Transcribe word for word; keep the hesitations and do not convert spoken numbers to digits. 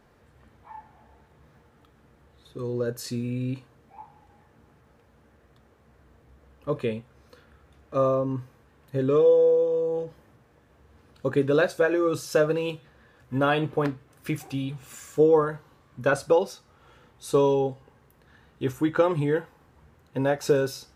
So let's see. Okay. Um, hello. Okay, the last value was seventy-nine point five four decibels. So if we come here and access